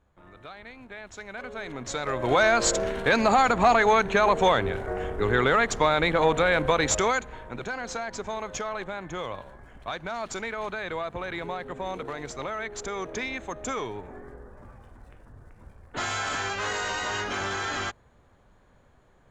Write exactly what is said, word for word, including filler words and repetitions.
The dining, dancing, and entertainment center of the West, in the heart of Hollywood, California. You'll hear lyrics by Anita O'Day and Buddy Stewart, and the tenor saxophone of Charlie Vanturo. Right now, it's Anita O'Day to our Palladium microphone to bring us the lyrics to T for Two.